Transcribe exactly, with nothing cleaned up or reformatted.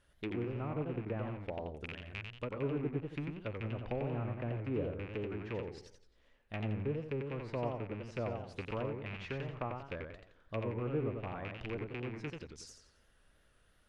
It was not over the downfall of the man, but over the defeat of the Napoleonic idea that they rejoiced, and in this they foresaw for themselves the bright and cheering prospect of a revivified political existence.